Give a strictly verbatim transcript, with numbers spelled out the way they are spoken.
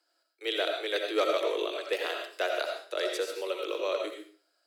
millä, millä työkaluilla me tehdään tätä. Tai itse asiassa molemmilla on vain y-